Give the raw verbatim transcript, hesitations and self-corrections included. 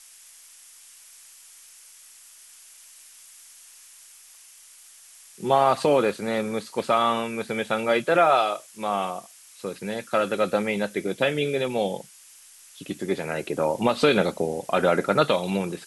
まあ、そうですね。息子さん、娘さんがいたら、まあ、そうですね。体がダメになってくるタイミングでもう引き継ぐじゃないけど、まあそういうのがこう、あるあるかなとは思うんです